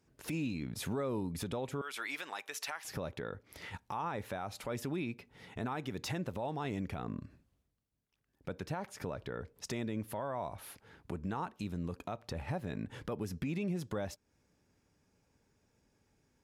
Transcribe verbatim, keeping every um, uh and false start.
thieves, rogues, adulterers, or even like this tax collector. I fast twice a week, and I give a tenth of all my income." But the tax collector, standing far off, would not even look up to heaven, but was beating his breast